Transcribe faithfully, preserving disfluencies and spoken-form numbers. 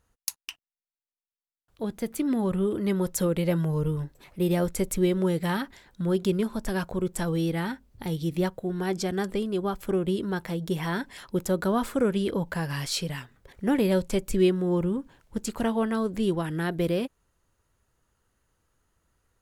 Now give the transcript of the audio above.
Ũteti mũũru nĩ mũtũrĩre mũũru. Rĩrĩa ũteti wĩ mwega, mũingĩ nĩ ũhotaga kũruta wĩra, aigithia kuma nja na thĩinĩ wa bũrũri makaingĩha, ũtonga wa bũrũri ũkagacĩra. No rĩrĩa ũteti wĩ mũũru, gũtikoragwo na ũthii wa na mbere,